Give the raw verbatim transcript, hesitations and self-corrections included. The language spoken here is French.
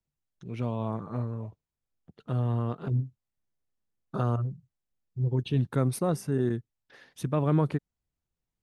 Genre un, un, un- un- une routine comme ça, c'est c'est pas vraiment quelque